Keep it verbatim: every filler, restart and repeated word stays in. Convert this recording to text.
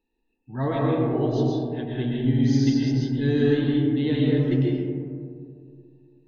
Rowing horses have been used since the early Neolithic.